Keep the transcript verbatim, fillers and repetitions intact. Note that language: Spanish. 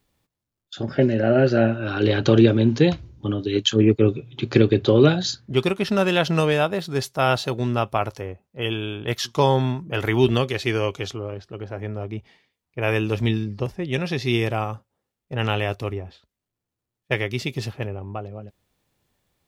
¿Son generadas a, aleatoriamente? Bueno, de hecho, yo creo que yo creo que todas. Yo creo que es una de las novedades de esta segunda parte. El X COM, el reboot, ¿no? Que ha sido, que es lo, es lo que está haciendo aquí. Que era del dos mil doce. Yo no sé si era eran aleatorias. O sea que aquí sí que se generan. Vale, vale.